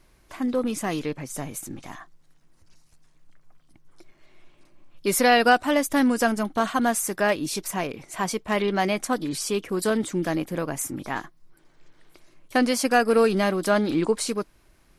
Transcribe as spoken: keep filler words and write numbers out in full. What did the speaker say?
탄도미사일을 발사했습니다. 이스라엘과 팔레스타인 무장정파 하마스가 이십사일, 사십팔 일 만에 첫 일시 교전 중단에 들어갔습니다. 현지 시각으로 이날 오전 일곱 시부터